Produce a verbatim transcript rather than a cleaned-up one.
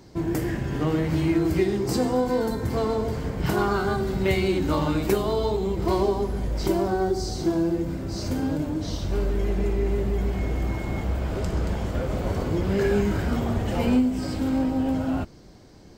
來遙遠祝福，盼未來擁抱，一歲十歲，為何變？